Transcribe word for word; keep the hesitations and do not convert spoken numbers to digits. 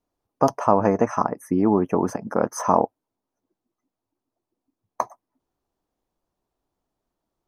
不透氣的鞋子會造成腳臭